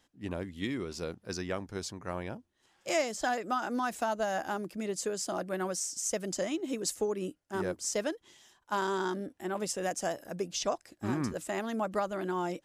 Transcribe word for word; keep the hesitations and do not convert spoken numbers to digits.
you know, you as a as a young person growing up? Yeah, so my my father um, committed suicide when I was seventeen. He was forty-seven. Um, yep. Um, and obviously that's a, a big shock uh, mm. to the family. My brother and I